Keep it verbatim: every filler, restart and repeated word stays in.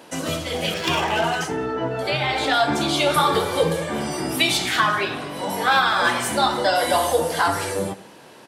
Today I shall teach you how to cook fish curry. Ah, it's not the your home curry.